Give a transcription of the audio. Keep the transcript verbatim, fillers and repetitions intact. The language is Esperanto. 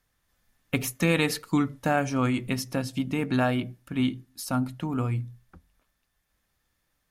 Ekstere skulptaĵoj estas videblaj pri sanktuloj.